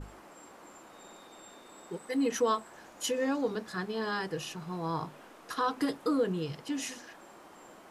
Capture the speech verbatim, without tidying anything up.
我跟你说，其实我们谈恋爱的时候啊，他更恶劣，就是